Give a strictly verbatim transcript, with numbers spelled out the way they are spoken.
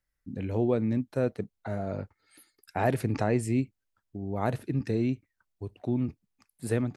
اللي هو ان انت تبقى عارف انت عايز ايه، وعارف انت ايه، وتكون زي ما انت